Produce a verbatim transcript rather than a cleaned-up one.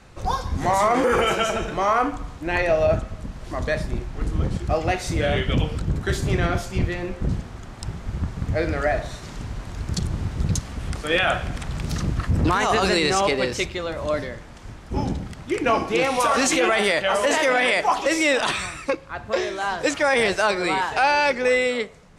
Mom, Mom, Nyella, my bestie. Where's Alexia? Alexia. There you go. Christina, Steven, and then the rest. So yeah. Mine's in no particular is. order. Ooh, you know damn well. This kid right here. This kid right here. This kid. I put it last. This kid right here is ugly. Ugly.